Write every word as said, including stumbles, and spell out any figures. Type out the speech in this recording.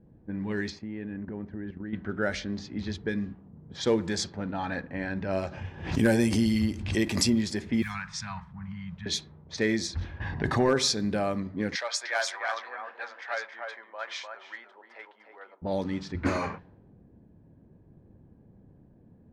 and where he's seeing and going through his read progressions. He's just been so disciplined on it, and uh, you know, I think he it continues to feed on itself when he just stays the course and um, you know, trusts the guys around him. It doesn't try to do too much. The reads will take you where the ball needs to go.